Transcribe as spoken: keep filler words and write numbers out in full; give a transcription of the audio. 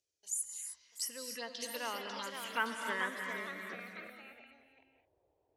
Tror du att Liberalerna chansar att